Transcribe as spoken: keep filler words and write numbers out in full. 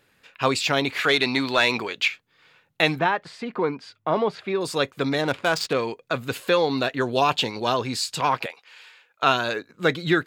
how he's trying to create a new language. And that sequence almost feels like the manifesto of the film that you're watching while he's talking. Uh, like you're